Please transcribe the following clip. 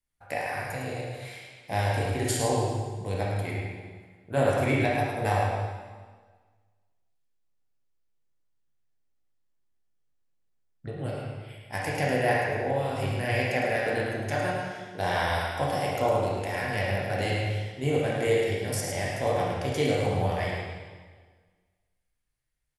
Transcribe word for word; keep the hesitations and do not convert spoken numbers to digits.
cả cái à, cái, cái được số luôn, mười lăm triệu. Đó là chi phí laptop ban đầu. Đúng rồi. À, cái camera của hiện nay, cái camera bên nên cung cấp á, là có thể coi được cả ngày và đêm. Nếu mà ban đêm thì nó sẽ coi bằng cái chế độ hồng ngoại.